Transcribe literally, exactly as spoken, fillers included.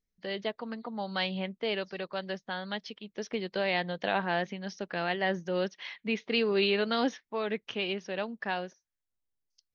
Entonces ya comen como maíz entero, pero cuando estaban más chiquitos que yo todavía no trabajaba, así nos tocaba a las dos distribuirnos porque eso era un caos.